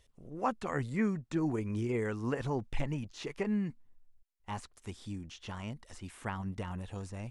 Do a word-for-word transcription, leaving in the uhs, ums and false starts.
"What are you doing here, little penny chicken?" asked the huge giant as he frowned down at Jose.